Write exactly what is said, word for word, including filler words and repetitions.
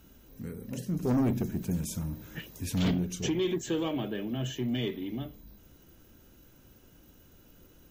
Možete mi ponoviti pitanje samo? Čini li se vama da je u našim medijima